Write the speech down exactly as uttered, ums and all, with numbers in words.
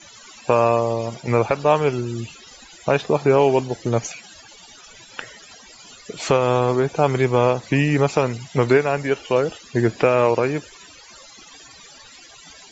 فأنا بحب أعمل عايش لوحدي أهو وبطبخ لنفسي. فبقيت أعمل إيه بقى، في مثلا مبدئيا عندي إير فراير جبتها قريب.